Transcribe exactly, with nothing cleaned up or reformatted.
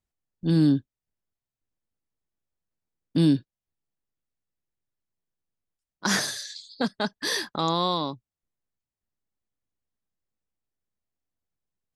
음, 음. 어,